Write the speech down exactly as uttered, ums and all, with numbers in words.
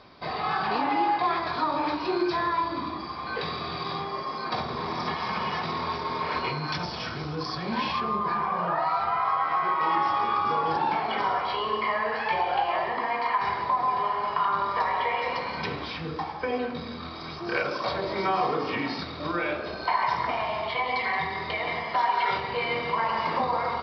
As technology spread.